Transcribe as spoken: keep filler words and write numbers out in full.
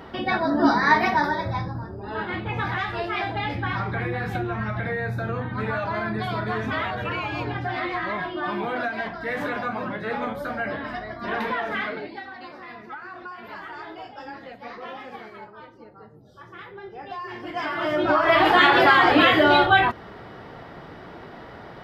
అక్కడే చేస్తాం అక్కడే చేస్తారు మీరు వ్యాపారం చేసుకోండి కేసు పెడతాం జైలు పంపిస్తాం రండి